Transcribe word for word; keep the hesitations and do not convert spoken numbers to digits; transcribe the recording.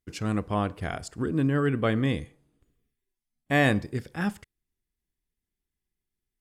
the China Podcast, written and narrated by me. And if after